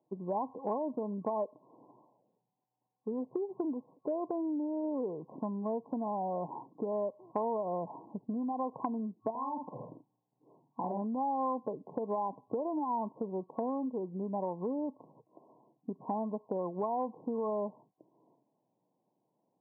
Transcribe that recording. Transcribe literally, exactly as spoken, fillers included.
exact origin, but we received some disturbing news from listener Garrett Fuller. Is nu metal coming back? I don't know, but Kid Rock did announce his return to his nu metal roots. He plans a farewell tour.